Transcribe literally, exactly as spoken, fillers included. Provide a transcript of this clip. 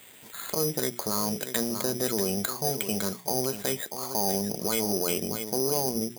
Solitary clown entered the ring honking an oversized horn while waiting for Lonely.